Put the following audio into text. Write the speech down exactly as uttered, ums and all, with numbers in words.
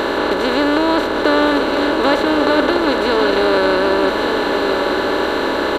В девяносто восьмом году мы делали